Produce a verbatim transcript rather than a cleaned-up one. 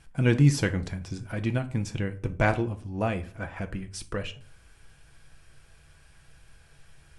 Under these circumstances, I do not consider the battle of life a happy expression.